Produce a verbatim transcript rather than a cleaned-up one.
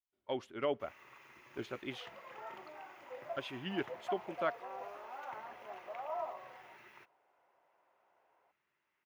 Oost-Europa. Dus dat is, als je hier stopcontact